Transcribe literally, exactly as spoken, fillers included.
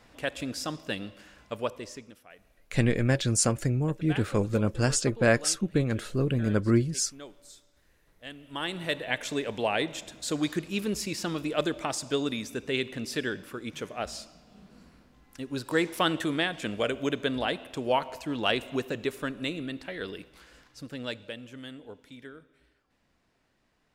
catching something of what they signified. Can you imagine something more beautiful than a plastic bag swooping and floating in the breeze? And mine had actually obliged, so we could even see some of the other possibilities that they had considered for each of us. It was great fun to imagine what it would have been like to walk through life with a different name entirely, something like Benjamin or Peter.